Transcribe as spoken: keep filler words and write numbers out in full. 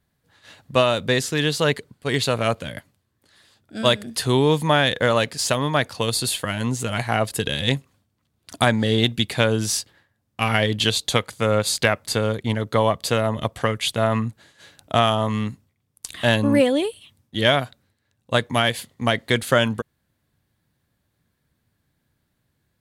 But basically just like put yourself out there. Mm. Like two of my, or like some of my closest friends that I have today, I made because I just took the step to, you know, go up to them, approach them. Um, and really? Yeah. Like my, my good friend